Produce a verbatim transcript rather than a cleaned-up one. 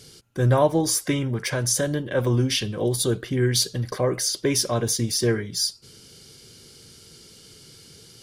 The novel's theme of transcendent evolution also appears in Clarke's Space Odyssey series.